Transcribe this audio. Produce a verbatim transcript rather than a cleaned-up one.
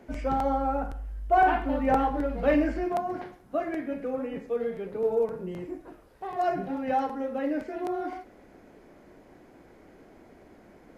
Ça, partout diable, bijna ze moos, vergetoornis, vergetoornis. Partout diable, bijna ze moos.